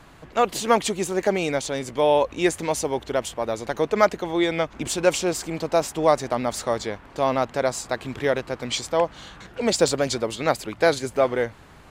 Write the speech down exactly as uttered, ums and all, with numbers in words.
No, trzymam kciuki za te kamienie na szaniec, bo jestem osobą, która przypada za taką tematykę wojenną i przede wszystkim to ta sytuacja tam na wschodzie. To ona teraz takim priorytetem się stała i myślę, że będzie dobrze. Nastrój też jest dobry.